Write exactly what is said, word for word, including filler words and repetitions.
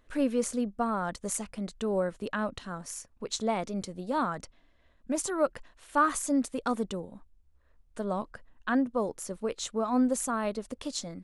previously barred the second door of the outhouse, which led into the yard, Mister Rook fastened the other door, the lock and bolts of which were on the side of the kitchen.